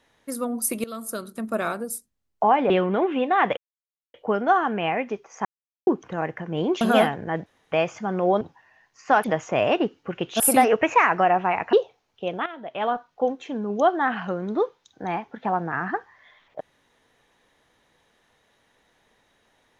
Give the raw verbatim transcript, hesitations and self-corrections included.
Eles vão seguir lançando temporadas. Olha, eu não vi nada. Quando a Meredith saiu, teoricamente, uhum. tinha na décima nona só da série, porque tinha que daí eu pensei, ah, agora vai acabar. Que nada, ela continua narrando, né? Porque ela narra.